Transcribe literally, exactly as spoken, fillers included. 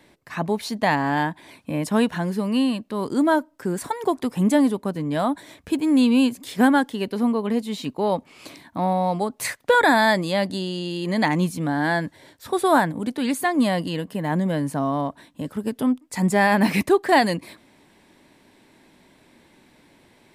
가봅시다. 예, 저희 방송이 또 음악 그 선곡도 굉장히 좋거든요. 피디님이 기가 막히게 또 선곡을 해주시고, 어, 뭐 특별한 이야기는 아니지만 소소한 우리 또 일상 이야기 이렇게 나누면서 예, 그렇게 좀 잔잔하게 토크하는